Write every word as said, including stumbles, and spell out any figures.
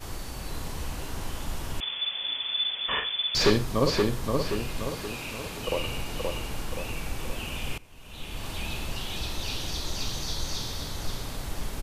Sí, no, sí, no, sí, no, sí, no. Bueno, bueno, bueno.